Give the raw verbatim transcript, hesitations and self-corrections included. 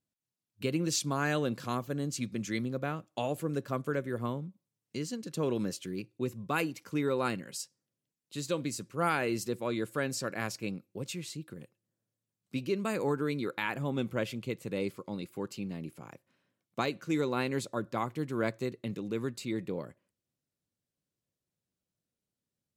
Getting the smile and confidence you've been dreaming about, all from the comfort of your home, isn't a total mystery with Byte clear aligners. Just don't be surprised if all your friends start asking, what's your secret? Begin by ordering your at-home impression kit today for only fourteen ninety-five dollars. Byte clear aligners are doctor-directed and delivered to your door.